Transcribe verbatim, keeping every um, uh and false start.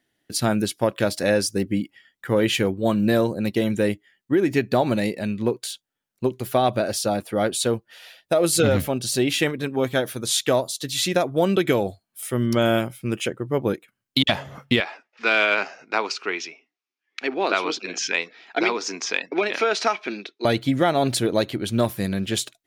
the time this podcast airs, they beat Croatia one nil in a game they really did dominate and looked looked the far better side throughout. So that was uh, mm-hmm. fun to see. Shame it didn't work out for the Scots. Did you see that wonder goal from uh, from the Czech Republic? Yeah, yeah. The that was crazy. It was. That was insane. It? I that mean, was insane. When yeah. it first happened, like he ran onto it like it was nothing and just